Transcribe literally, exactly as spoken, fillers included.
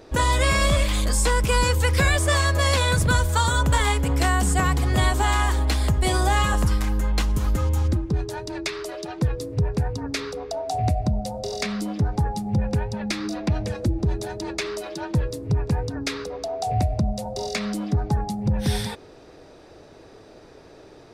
But it's okay if it hurts, that means my fault, babe, because I can never be loved.